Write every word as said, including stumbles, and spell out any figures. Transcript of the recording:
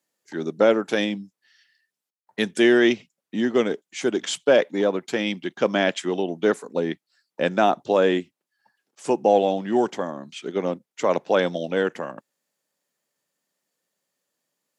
if you're the better team, in theory, you're going to should expect the other team to come at you a little differently and not play football on your terms. They're going to try to play them on their terms.